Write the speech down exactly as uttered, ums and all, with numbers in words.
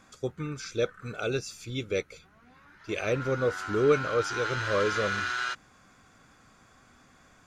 Truppen schleppten alles Vieh weg, die Einwohner flohen aus ihren Häusern.